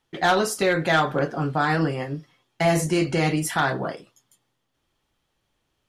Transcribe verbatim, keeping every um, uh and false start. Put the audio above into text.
Alistair Galbraith on violin, as did Daddy's Highway.